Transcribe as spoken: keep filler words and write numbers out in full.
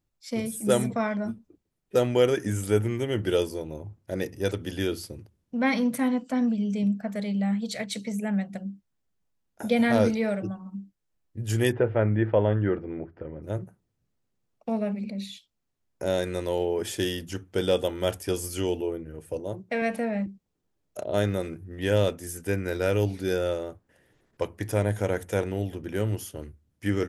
Şey dizi Sen, pardon. sen bu arada izledin değil mi biraz onu? Hani ya da biliyorsun. Ben internetten bildiğim kadarıyla hiç açıp izlemedim. Genel Ha, biliyorum ama Cüneyt Efendi'yi falan gördün muhtemelen. olabilir. Aynen o şey cübbeli adam Mert Yazıcıoğlu oynuyor falan. Evet, evet. Aynen ya dizide neler oldu ya. Bak bir tane karakter ne oldu biliyor musun? Bir